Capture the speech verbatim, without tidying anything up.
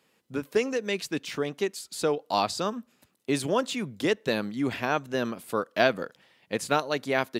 The thing that makes the trinkets so awesome is once you get them, you have them forever. It's not like you have to